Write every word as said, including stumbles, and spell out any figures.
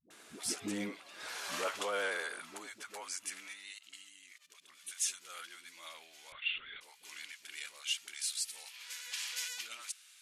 Zatim, dakle, budite pozitivni i potrudite se da ljudima u vašoj okolini prije vaše prisustvo.